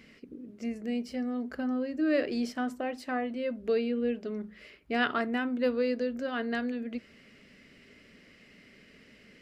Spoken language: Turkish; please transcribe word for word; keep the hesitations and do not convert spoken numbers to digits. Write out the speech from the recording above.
Disney Channel kanalıydı ve İyi Şanslar Charlie'ye bayılırdım. Yani annem bile bayılırdı. Annemle birlikte